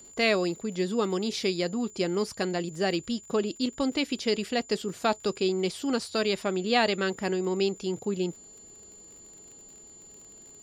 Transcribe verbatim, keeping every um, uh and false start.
Matteo, in cui Gesù ammonisce gli adulti a non scandalizzare i piccoli, il pontefice riflette sul fatto che in nessuna storia familiare mancano i momenti in cui l'intera